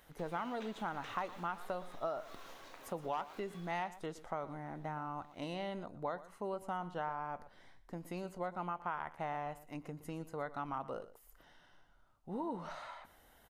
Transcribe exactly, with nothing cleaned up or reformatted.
because I'm really trying to hype myself up to walk this master's program down and work a full-time job, continue to work on my podcast, and continue to work on my books. Woo.